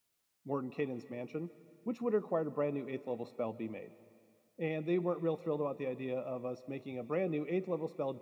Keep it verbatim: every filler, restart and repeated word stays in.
Mordenkainen's Mansion, which would have required a brand new eighth level spell be made. And they weren't real thrilled about the idea of us making a brand new eighth level spell